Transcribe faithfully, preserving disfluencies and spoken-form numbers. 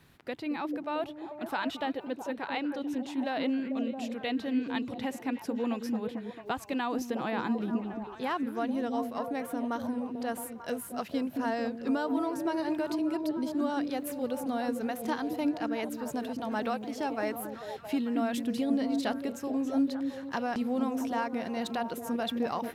Göttingen aufgebaut und veranstaltet mit circa einem Dutzend SchülerInnen und Studentinnen ein Protestcamp zur Wohnungsnot. Was genau ist denn euer Anliegen? Ja, wir wollen hier darauf aufmerksam machen, dass es auf jeden Fall immer Wohnungsmangel in Göttingen gibt. Nicht nur jetzt, wo das neue Semester anfängt, aber jetzt wird es natürlich noch mal deutlicher, weil jetzt viele neue Studierende in die Stadt gezogen sind. Aber die Wohnungslage in der Stadt ist zum Beispiel auch